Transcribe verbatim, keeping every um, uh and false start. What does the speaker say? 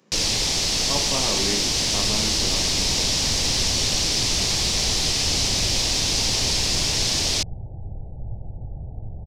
How far away is Taman from here?